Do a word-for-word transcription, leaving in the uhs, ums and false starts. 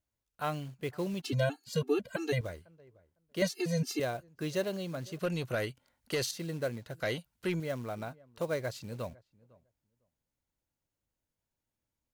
आं बेखौ मिथिना जोबोद आन्दायबाय। गेस एजेन्सिया गैजारोङै मानसिफोरनिफ्राय गेस सिलिन्डारनि थाखाय प्रिमियाम लाना थगायगासिनो दं।